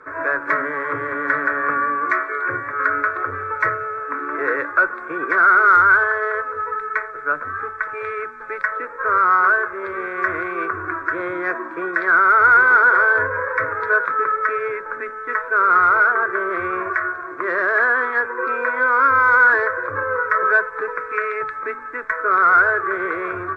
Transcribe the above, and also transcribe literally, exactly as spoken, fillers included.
ये अखियां रस की पिचकारी, ये अखियां रस की पिचकारी, ये अखियां रस की पिचकारी।